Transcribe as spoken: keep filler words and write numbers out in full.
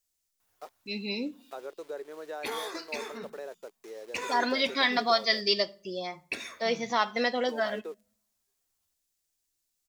हम्म। अगर तो गर्मियों में जा रही है तो नॉर्मल कपड़े रख सकती है, जैसे यार टी मुझे शर्ट टी शर्ट ठंड भी बहुत बहुत है। जल्दी लगती है, तो इस हिसाब से मैं थोड़े तो भाई गर्म। तो